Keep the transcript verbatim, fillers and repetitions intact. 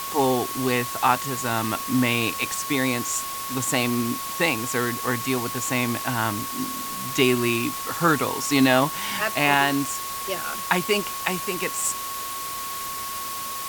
people with autism may experience the same things or, or deal with the same um, daily hurdles, you know? Absolutely. And yeah. I think I think it's